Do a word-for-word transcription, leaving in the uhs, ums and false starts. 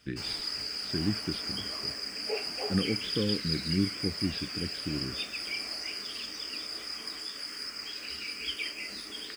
Sy liefdesgedigte in 'n opstel met Moerkoffie se trekstories.